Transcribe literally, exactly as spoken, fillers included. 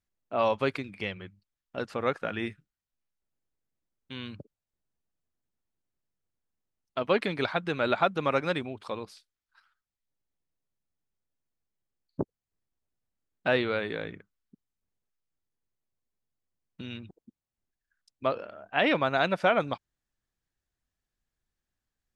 اه فايكنج جامد. اتفرجت عليه. امم. فايكنج لحد ما لحد ما راجنر يموت خلاص. ايوه ايوه ايوه. امم. ما... ايوه، ما انا انا فعلا